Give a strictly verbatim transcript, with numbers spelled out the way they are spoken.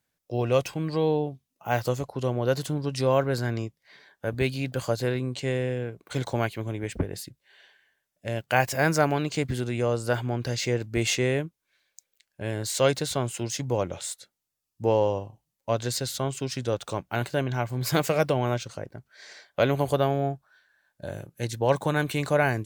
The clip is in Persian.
قولاتون رو، اهداف کوتاه مدتتون رو جار بزنید و بگید، به خاطر اینکه خیلی کمک میکنه بهش برسید. قطعا زمانی که اپیزود یازده منتشر بشه سایت سانسورچی بالاست با آدرس سانسورچی دات کام. الان که دارم این حرفو میزنم فقط دامنه‌شو خریدم، ولی میخوام خودمو اجبار کنم که این کارو انجام